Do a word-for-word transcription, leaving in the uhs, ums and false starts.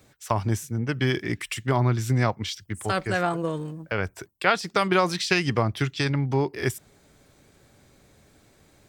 sahnesinin de bir küçük bir analizini yapmıştık bir Sarp podcast'ta. Levendoğlu'nun. Evet. Gerçekten birazcık şey gibi, hani Türkiye'nin bu eski